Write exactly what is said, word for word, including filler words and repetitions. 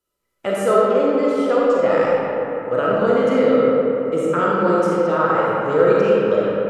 And so in this show today, what I'm going to do is I'm going to dive very deeply